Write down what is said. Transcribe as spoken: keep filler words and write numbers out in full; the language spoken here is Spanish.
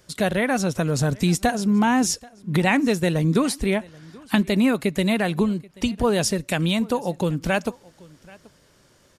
carreras, hasta los artistas más grandes de la industria han tenido que tener algún tipo de acercamiento o contrato